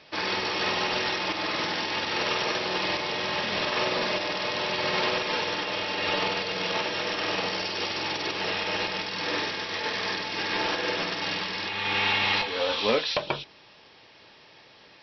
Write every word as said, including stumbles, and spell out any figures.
See how it works?